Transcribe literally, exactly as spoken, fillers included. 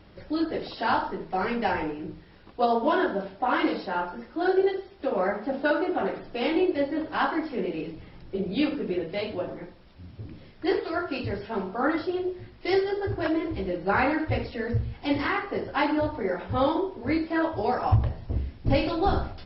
Exclusive shops and fine dining. Well, one of the finest shops is closing its door to focus on expanding business opportunities, and you could be the big winner. This store features home furnishings, business equipment, and designer fixtures, and acts as ideal for your home, retail, or office. Take a look.